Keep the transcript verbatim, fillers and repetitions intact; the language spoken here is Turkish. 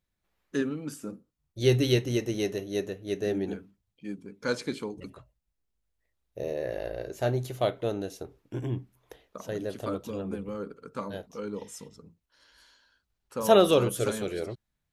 Emin misin? Yedi yedi yedi yedi yedi yedi Yedi. eminim. Yedi. Kaç kaç olduk? Ee, sen iki farklı öndesin. Tamam, Sayıları iki tam farklı andayım hatırlamıyorum. öyle. Tamam, Evet. öyle olsun o zaman. Sana Tamam, zor bir tamam, soru sen soruyorum. yapacaksın.